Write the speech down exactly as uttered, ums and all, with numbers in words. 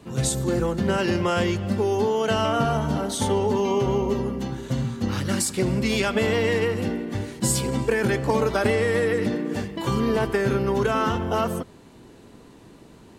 Pues fueron alma y corazón, a las que un día amé, siempre recordaré con la ternura.